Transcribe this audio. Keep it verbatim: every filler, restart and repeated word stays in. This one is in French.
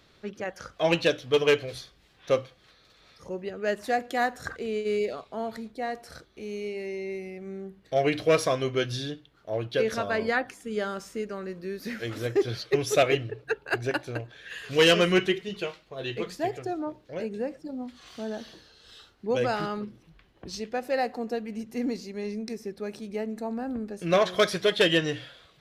Henri quatre. Henri quatre, bonne réponse. Top. Trop bien. Bah, tu as quatre et Henri quatre et... Henri trois, c'est un nobody. Henri quatre, et Ravaillac, il un... y a un C dans les deux. Exactement, ça rime. Exactement. Moyen mémotechnique, hein. À l'époque, exactement, ouais. Exactement. Voilà. Bon, bah... bah écoute... j'ai pas fait la comptabilité, mais j'imagine que c'est toi qui gagne quand même. Parce que... Non, je crois que c'est toi qui as gagné.